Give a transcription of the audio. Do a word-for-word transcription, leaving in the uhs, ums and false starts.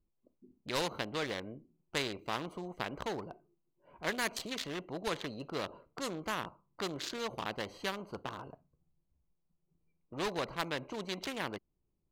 有很多人被房租烦透了，而那其实不过是一个更大更奢华的箱子罢了。如果他们住进这样的